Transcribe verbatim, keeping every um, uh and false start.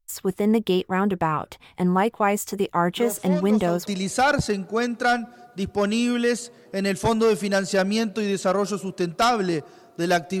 within the gate roundabout, and likewise to the arches and windows. Los fondos a utilizar se encuentran disponibles en el Fondo de Financiamiento y Desarrollo Sustentable de la Actividad